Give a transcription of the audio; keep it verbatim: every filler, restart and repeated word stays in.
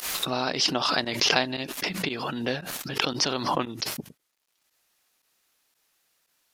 war ich noch eine kleine Pipi-Runde mit unserem Hund.